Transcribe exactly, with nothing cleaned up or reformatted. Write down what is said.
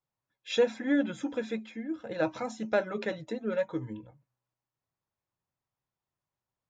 Chef-lieu de sous-préfecture et la principale localité de la commune.